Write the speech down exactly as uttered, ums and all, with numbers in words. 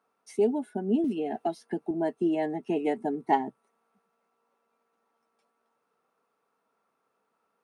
seua família els que cometien aquell atemptat?